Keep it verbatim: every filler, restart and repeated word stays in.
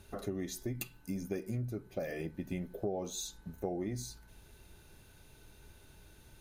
characteristic is the interplay between Quo's voice